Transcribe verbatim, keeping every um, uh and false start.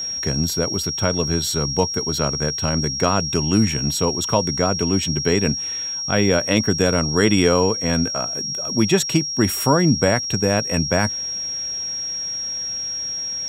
That was the title of his uh, book that was out at that time, The God Delusion. So it was called The God Delusion Debate, and I uh, anchored that on radio, and uh, we just keep referring back to that and back